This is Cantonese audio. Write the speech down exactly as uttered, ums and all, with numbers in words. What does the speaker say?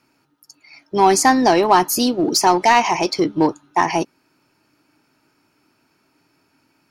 外甥女話知湖秀街係喺屯門，但係